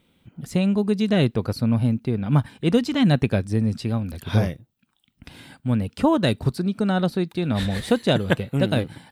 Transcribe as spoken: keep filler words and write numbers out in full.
戦国時代とかその辺っていうのは、まあ江戸時代になってから全然違うんだけど、はい、もうね兄弟骨肉の争いっていうのはもうしょっちゅうあるわけだから